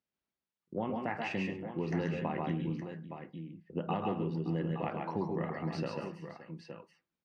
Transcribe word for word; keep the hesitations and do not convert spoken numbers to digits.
One faction was led by Eve, the other was led by Cobra himself.